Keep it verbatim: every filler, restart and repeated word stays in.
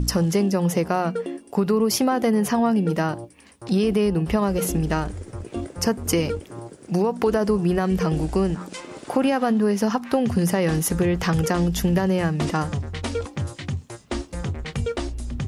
전쟁 정세가 고도로 심화되는 상황입니다. 이에 대해 논평하겠습니다. 첫째, 무엇보다도 미남 당국은 코리아 반도에서 합동 군사 연습을 당장 중단해야 합니다.